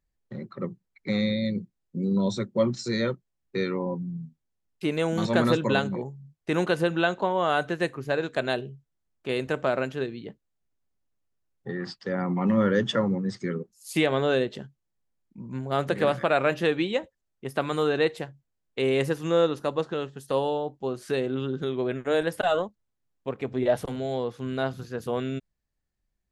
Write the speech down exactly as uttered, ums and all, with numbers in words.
Eh, creo que no sé cuál sea, pero Tiene un más o menos cancel por donde. blanco. Tiene un cancel blanco antes de cruzar el canal que entra para Rancho de Villa. Este, a mano derecha o mano izquierda. Sí, a mano derecha. Mm, Ahorita que vas Ya, para Rancho de Villa y está a mano derecha. Eh, ese es uno de los campos que nos prestó pues el, el gobierno del estado, porque pues ya somos una asociación